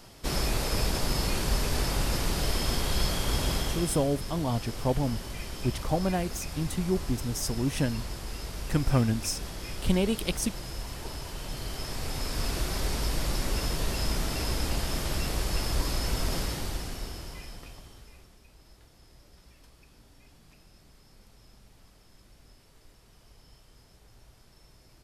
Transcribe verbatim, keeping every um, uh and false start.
to resolve a larger problem, which culminates into your business solution. Components. Kinetic execution.